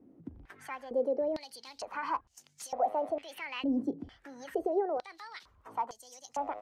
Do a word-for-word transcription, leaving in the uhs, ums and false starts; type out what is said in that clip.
沙姐姐就多用了几张纸擦汗，结果三清对象来了一句：“你一次性用了我半包啊！”小姐姐有点尴尬。